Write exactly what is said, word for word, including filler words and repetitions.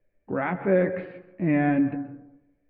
graphics and